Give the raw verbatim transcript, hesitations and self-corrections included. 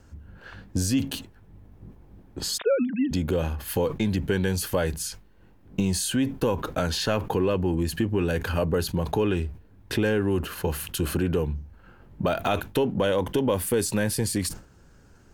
Zik Digger for independence fights. In sweet talk and sharp collabo with people like Herbert Macaulay, clear road for to freedom. By, October, by October first, nineteen sixty,